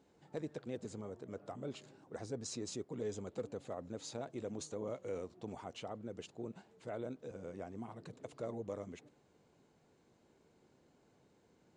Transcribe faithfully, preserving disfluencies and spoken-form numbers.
هذه التقنيات لازم ما تعملش، والأحزاب السياسية كلها لازم ترتفع بنفسها إلى مستوى طموحات شعبنا باش تكون فعلا يعني معركة أفكار وبرامج.